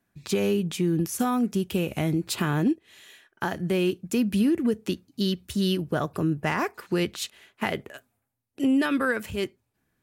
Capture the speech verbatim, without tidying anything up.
Jae Jun Song, D K N Chan. Uh, they debuted with the E P Welcome Back, which had a number of hit